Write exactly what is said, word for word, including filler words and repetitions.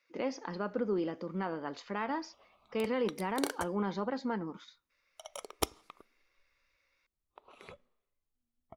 tres es va produir la tornada dels frares, que hi realitzaren algunes obres menors.